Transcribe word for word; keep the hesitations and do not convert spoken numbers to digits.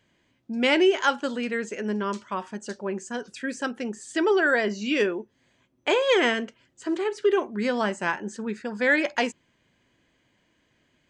Many of the leaders in the nonprofits are going so, through something similar as you, and sometimes we don't realize that, and so we feel very isolated.